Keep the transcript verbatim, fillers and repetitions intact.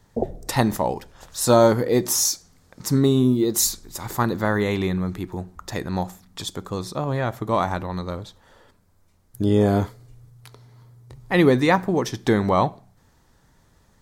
tenfold. So it's, to me, it's, it's I find it very alien when people take them off just because, oh yeah, I forgot I had one of those. Yeah. Anyway, the Apple Watch is doing well.